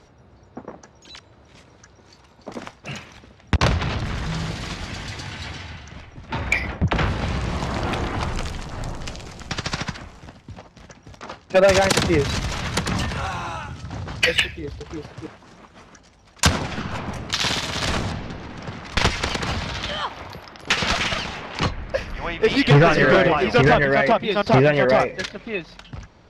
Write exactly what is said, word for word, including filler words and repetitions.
Deixa eu dar gás aqui. Esse aqui, esse aqui, esse aqui. If you get this, you're good. He's on top, he's on top, he's on top, he's on top. There's the fuse.